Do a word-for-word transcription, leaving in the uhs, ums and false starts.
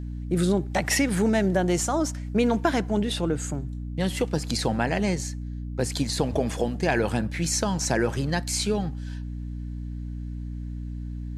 Ils vous ont taxé vous-même d'indécence, mais ils n'ont pas répondu sur le fond. Bien sûr, parce qu'ils sont mal à l'aise, parce qu'ils sont confrontés à leur impuissance, à leur inaction.